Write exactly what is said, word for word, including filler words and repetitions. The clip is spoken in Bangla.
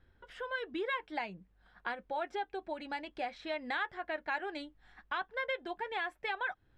সময় বিরাট লাইন আর পর্যাপ্ত পরিমাণে ক্যাশিয়ার না থাকার কারণেই আপনাদের দোকানে আসতে আমার